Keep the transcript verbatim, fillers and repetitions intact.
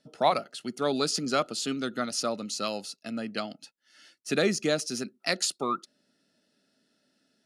products. We throw listings up, assume they're going to sell themselves, and they don't. Today's guest is an expert